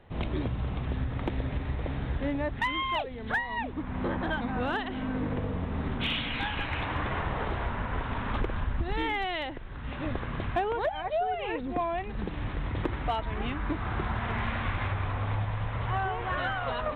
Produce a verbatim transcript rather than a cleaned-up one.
I mean, that's probably your mom. What? Hey! Hey, look, what actually, there's one. Bothering you? Oh, wow.